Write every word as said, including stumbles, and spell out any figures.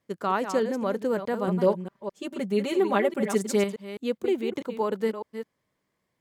காய்ச்சல்னு மருத்துவர்ட்ட வந்தோம். இப்படி திடீர்னு மழை பிடிச்சிருச்சே, எப்படி வீட்டுக்கு போறது?